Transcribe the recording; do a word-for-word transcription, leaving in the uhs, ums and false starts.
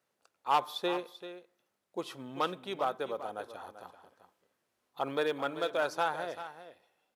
आपसे कुछ मन की बातें बताना चाहता हूं। और मेरे मन में तो ऐसा है